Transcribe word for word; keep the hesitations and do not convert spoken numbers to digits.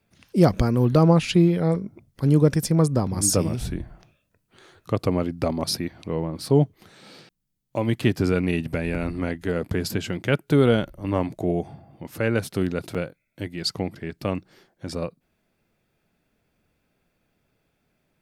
Japánul Damashi, a, a nyugati cím az Damacy. Damacy. Katamari Damacy-ról van szó, ami kétezer-négyben jelent meg PlayStation kettőre, a Namco a fejlesztő, illetve egész konkrétan ez a